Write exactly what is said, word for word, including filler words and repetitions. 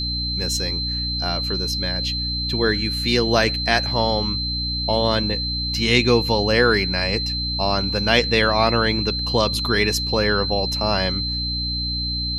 missing uh, for this match, to where you feel like at home on Diego Valeri night, on the night they are honoring the club's greatest player of all time,